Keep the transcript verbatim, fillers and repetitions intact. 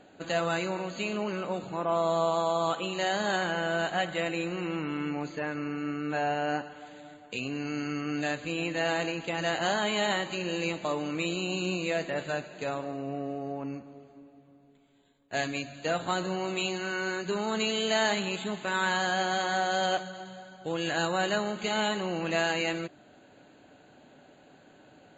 ويرسل الأخرى إلى أجل مسمى إن في ذلك لآيات لقوم يتفكرون أم اتخذوا من دون الله شفعاء قل أولو كانوا لا يملكون